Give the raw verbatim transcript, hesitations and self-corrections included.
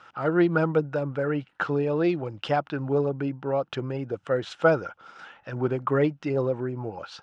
I remembered them very clearly when Captain Willoughby brought to me the first feather, and with a great deal of remorse.